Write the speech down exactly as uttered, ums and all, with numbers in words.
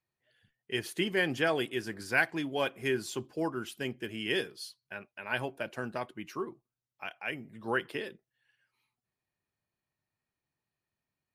if Steve Angeli is exactly what his supporters think that he is, and, and I hope that turns out to be true, I, I great kid.